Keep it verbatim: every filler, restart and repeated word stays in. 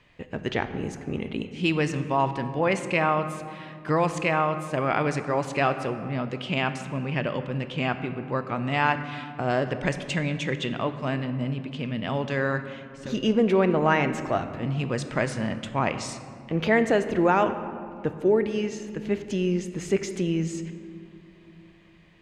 of the Japanese community. He was involved in Boy Scouts, Girl Scouts. I was a Girl Scout, so you know the camps. When we had to open the camp, he would work on that. Uh, the Presbyterian Church in Oakland, and then he became an elder. So he even joined the Lions Club, and he was president twice. And Karen says throughout the forties, the fifties, the sixties,